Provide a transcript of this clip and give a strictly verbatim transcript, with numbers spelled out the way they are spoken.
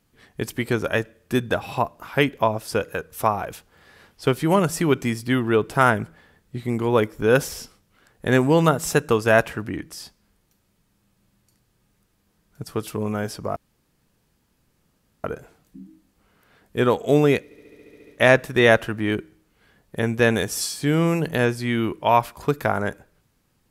It's because I did the height offset at five. So if you want to see what these do real time, you can go like this, and it will not set those attributes. That's what's really nice about it. It'll only add to the attribute, and then as soon as you off click on it,